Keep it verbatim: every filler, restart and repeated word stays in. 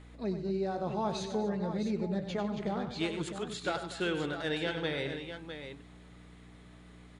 The uh, the highest scoring of any of the Net Challenge games. Yeah, it was good stuff too, and, and a young man. And a young man